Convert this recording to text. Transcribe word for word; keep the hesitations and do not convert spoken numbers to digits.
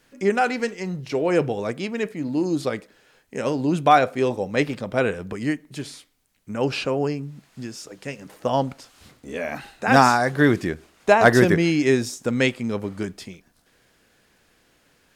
You're not even enjoyable. Like, even if you lose, like, you know, lose by a field goal, make it competitive, but you're just no showing, just like getting thumped. Yeah. That's, nah, I agree with you. That to me is the making of a good team.